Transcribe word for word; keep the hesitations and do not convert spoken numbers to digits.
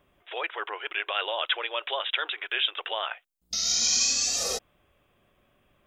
Void where prohibited by law. twenty-one plus. Terms and conditions apply.